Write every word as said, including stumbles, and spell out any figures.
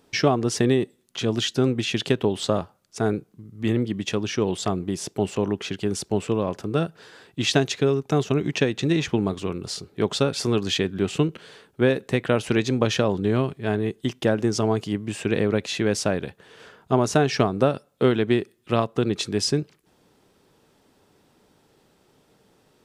Şu anda seni çalıştığın bir şirket olsa, sen benim gibi çalışıyor olsan bir sponsorluk şirketin sponsoru altında işten çıkarıldıktan sonra üç ay içinde iş bulmak zorundasın. Yoksa sınır dışı ediliyorsun ve tekrar sürecin başa alınıyor. Yani ilk geldiğin zamanki gibi bir sürü evrak işi vesaire. Ama sen şu anda öyle bir rahatlığın içindesin.